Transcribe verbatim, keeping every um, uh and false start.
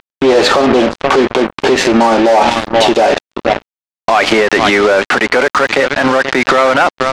Yeah, it's kind of been a pretty big piece of my life to date. I hear that you were pretty good at cricket and rugby growing up.